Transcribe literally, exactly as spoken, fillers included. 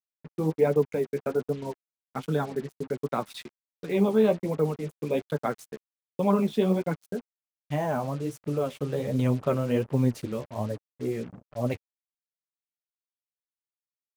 একটু বেয়াদব টাইপের তাদের জন্য আসলে আমাদের স্কুলটা একটু টাফ ছিল। তো এভাবেই আরকি মোটামুটি স্কুল লাইফটা কাটছে। তোমারও নিশ্চয়ই এভাবে কাটছে? হ্যাঁ, আমাদের স্কুলে আসলে নিয়মকানুন এরকমই ছিল। অনেক এ অনেক